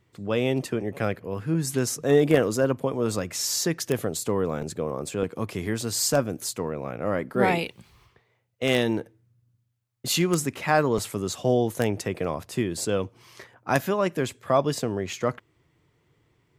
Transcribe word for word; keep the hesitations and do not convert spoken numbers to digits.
way into it and you're kind of like, well, who's this? And again, it was at a point where there's like six different storylines going on. So you're like, okay, here's a seventh storyline. All right, great. Right. And she was the catalyst for this whole thing taking off too. So I feel like there's probably some restructuring